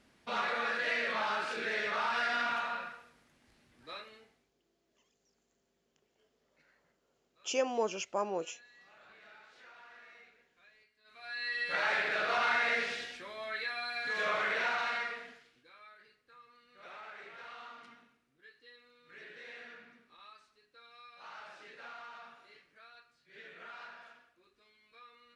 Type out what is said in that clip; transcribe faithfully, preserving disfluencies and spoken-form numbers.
Чем можешь помочь?